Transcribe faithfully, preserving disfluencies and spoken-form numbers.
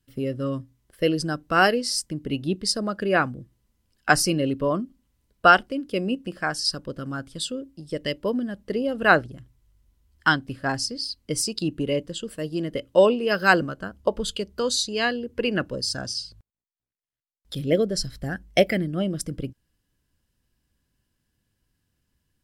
Φύγε εδώ. Θέλεις να πάρεις την πριγκίπισσα μακριά μου. Ας είναι λοιπόν, πάρ' την και μην τη χάσεις από τα μάτια σου για τα επόμενα τρία βράδια. Αν τη χάσεις, εσύ και οι υπηρέτες σου θα γίνετε όλοι αγάλματα όπως και τόσοι άλλοι πριν από εσάς. Και λέγοντας αυτά, έκανε νόημα στην πριγκίπισσα.